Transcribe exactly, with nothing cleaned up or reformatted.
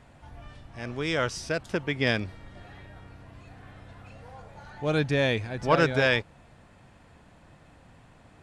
And we are set to begin. What a day. I tell what a you. day.